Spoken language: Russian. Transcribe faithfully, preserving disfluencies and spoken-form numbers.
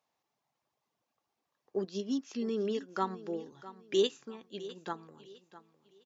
Удивительный мир Гамбола. Песня «Иду домой».